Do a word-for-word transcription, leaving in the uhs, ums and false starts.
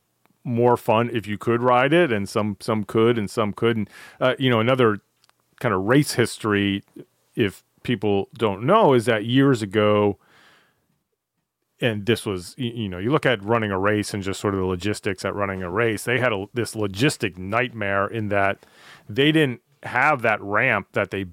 more fun if you could ride it, and some some could and some couldn't. Uh, you know, another kind of race history, if people don't know, is that years ago, and this was, you know, you look at running a race and just sort of the logistics at running a race, they had a, this logistic nightmare in that they didn't have that ramp that they